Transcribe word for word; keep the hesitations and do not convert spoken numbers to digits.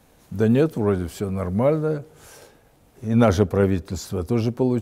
Да нет, вроде все нормально. И наше правительство тоже получило.